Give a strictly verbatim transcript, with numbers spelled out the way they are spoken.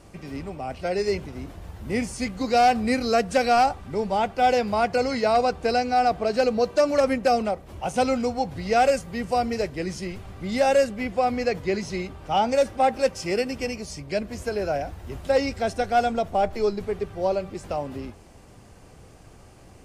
నువ్వు మాట్లాడేది ఏంటిది? నిర్సిగ్గుగా నిర్లజ్జగా నువ్వు మాట్లాడే మాటలు యావత్ తెలంగాణ ప్రజలు మొత్తం కూడా వింటా ఉన్నారు. అసలు నువ్వు బీఆర్ఎస్ బీఫామ్ మీద గెలిచి బీఆర్ఎస్ బీఫామ్ మీద గెలిచి కాంగ్రెస్ పార్టీలో చేరనికి నీకు సిగ్గు అనిపిస్తలేదా? ఎట్లా ఈ కష్టకాలంలో పార్టీ వదిలిపెట్టి పోవాలనిపిస్తా ఉంది?